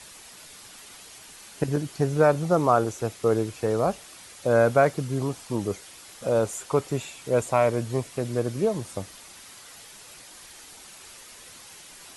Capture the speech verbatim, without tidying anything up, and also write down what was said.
Kedi, kedilerde de maalesef böyle bir şey var. Ee, belki duymuşsundur. Ee, Scottish vesaire cins kedileri biliyor musun?